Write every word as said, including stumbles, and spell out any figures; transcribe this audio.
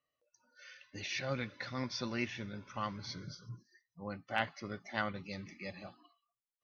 They shouted consolation and promises, and went back to the town again to get help.